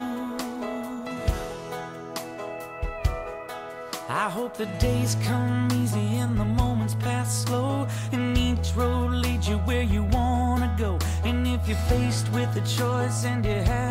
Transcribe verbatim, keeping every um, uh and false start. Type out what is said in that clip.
I hope the days come easy and the moments pass slow, and each road leads you where you wanna go. And if you're faced with a choice and you have